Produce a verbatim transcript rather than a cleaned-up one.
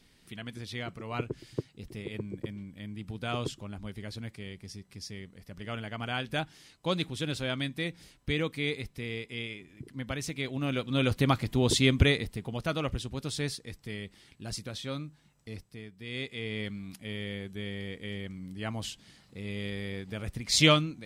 finalmente se llega a aprobar este, en, en, en diputados con las modificaciones que, que se, que se este, aplicaron en la Cámara Alta, con discusiones obviamente, pero que este, eh, me parece que uno de, lo, uno de los temas que estuvo siempre, este, como está todos los presupuestos, es este, la situación este, de, eh, eh, de eh, digamos, eh, de restricción